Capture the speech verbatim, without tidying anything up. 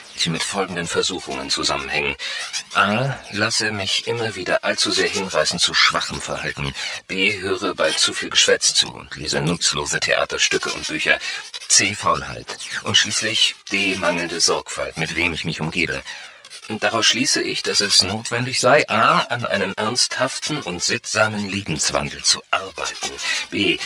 die mit folgenden Versuchungen zusammenhängen. A. Lasse mich immer wieder allzu sehr hinreißen zu schwachem Verhalten. B. Höre bei zu viel Geschwätz zu und lese nutzlose Theaterstücke und Bücher. C. Faulheit. Und schließlich D. Mangelnde Sorgfalt, mit wem ich mich umgebe. Daraus schließe ich, dass es notwendig sei, a. an einem ernsthaften und sittsamen Lebenswandel zu arbeiten, b.